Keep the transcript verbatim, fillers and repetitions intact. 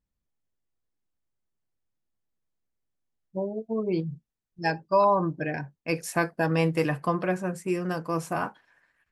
Uy, la compra, exactamente. Las compras han sido una cosa.